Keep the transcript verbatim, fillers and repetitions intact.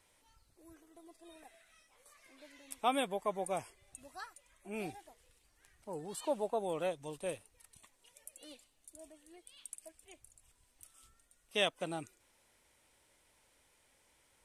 हमें बोका बोका बोका हम्म तो उसको बोका बोल रहे बोलते क्या आपका नाम?